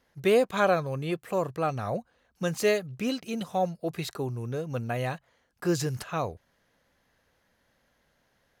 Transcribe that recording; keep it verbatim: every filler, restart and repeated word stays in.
बे भारा न'नि फ्ल'र प्लानआव मोनसे बिल्ट-इन ह'म अफिसखौ नुनो मोननाया गोजोनथाव।